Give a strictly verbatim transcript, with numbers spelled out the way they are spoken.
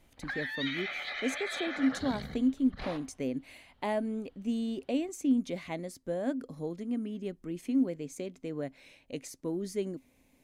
to hear from you. Let's get straight into our thinking point then. Um, the A N C in Johannesburg holding a media briefing where they said they were exposing